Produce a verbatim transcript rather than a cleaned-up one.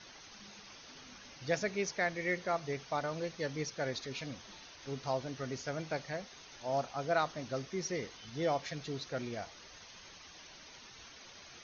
जैसा कि इस कैंडिडेट का आप देख पा रहे होंगे कि अभी इसका रजिस्ट्रेशन दो हज़ार सत्ताईस तक है, और अगर आपने गलती से ये ऑप्शन चूज़ कर लिया